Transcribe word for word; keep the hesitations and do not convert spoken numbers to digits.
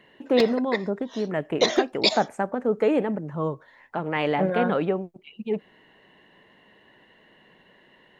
Kim đúng không? Thư ký Kim là kiểu có chủ tịch xong có thư ký thì nó bình thường. Còn này là cái Ừ. nội dung kiểu như